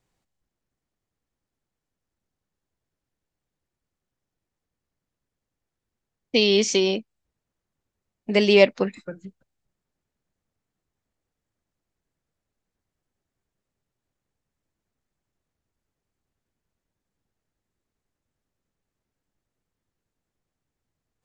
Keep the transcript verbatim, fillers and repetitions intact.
Sí, sí, del Liverpool.